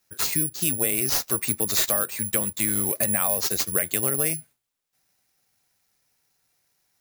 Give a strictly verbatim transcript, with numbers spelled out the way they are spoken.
two key ways for people to start who don't do analysis regularly.